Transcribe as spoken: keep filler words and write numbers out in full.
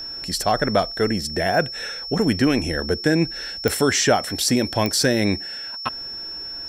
He's talking about Cody's dad. What are we doing here? But then the first shot from C M Punk saying,